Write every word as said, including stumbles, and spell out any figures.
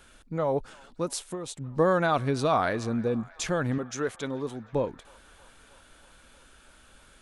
No, let's first burn out his eyes and then turn him adrift in a little boat.